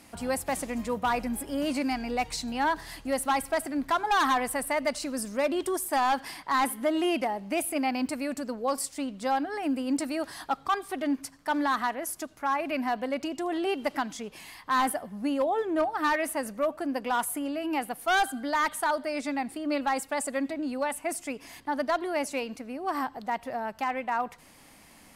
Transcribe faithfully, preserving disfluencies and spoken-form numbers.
U S President Joe Biden's age in an election year. U S Vice President Kamala Harris has said that she was ready to serve as the leader. This in an interview to the Wall Street Journal. In the interview, a confident Kamala Harris took pride in her ability to lead the country. As we all know, Harris has broken the glass ceiling as the first black, South Asian and female vice president in U S history. Now, the W S J interview uh, that uh, carried out